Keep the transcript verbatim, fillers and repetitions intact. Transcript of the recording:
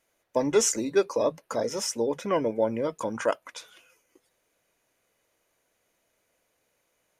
Bundesliga club Kaiserslautern on a one-year contract.